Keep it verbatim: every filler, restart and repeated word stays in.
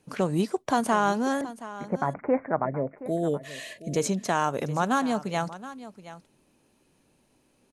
그런 위급한 상황은 이렇게 많이 케이스가 많이 없고, 이제 진짜 웬만하면 그냥